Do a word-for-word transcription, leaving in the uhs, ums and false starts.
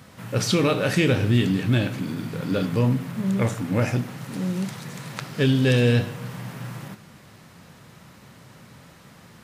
الصورة الأخيرة هذه اللي هنا في الألبوم رقم واحد.